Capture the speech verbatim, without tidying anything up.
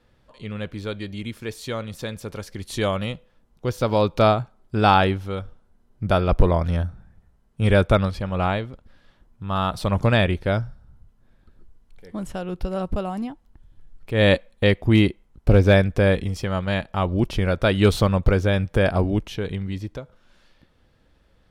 in un episodio di Riflessioni senza trascrizioni, questa volta live dalla Polonia. In realtà non siamo live, ma sono con Erika. Un saluto dalla Polonia. Che è qui presente insieme a me a Łódź. In realtà io sono presente a Łódź in visita.